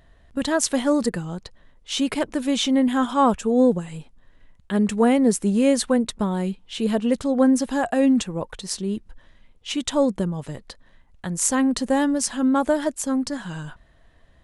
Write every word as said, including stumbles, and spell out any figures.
But as for Hildegard, she kept the vision in her heart alway, and when, as the years went by, she had little ones of her own to rock to sleep, she told them of it, and sang to them as her mother had sung to her.